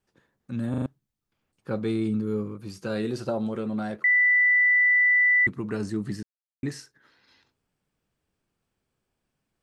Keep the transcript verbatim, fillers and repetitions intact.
né? Acabei indo visitar eles, eu tava morando na época pro Brasil visitar eles.